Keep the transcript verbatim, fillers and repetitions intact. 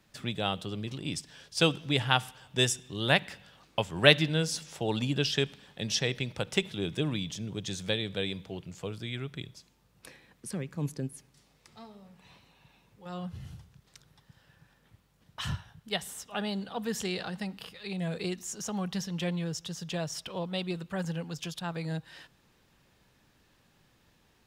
with regard to the Middle East. So we have this lack of readiness for leadership and shaping particularly the region, which is very, very important for the Europeans. Sorry, Constance. Oh, well, yes. I mean, obviously, I think, you know, it's somewhat disingenuous to suggest, or maybe the president was just having a